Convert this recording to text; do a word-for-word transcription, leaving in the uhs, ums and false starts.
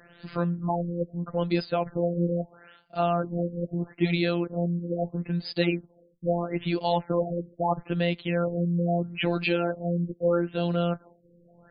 From home in Columbia, South Carolina, uh, studio in Washington State. Or if you also want to make your own uh, Georgia and Arizona